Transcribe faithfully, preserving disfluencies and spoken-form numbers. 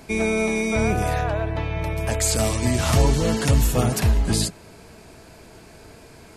Ik zal u houden kan vat.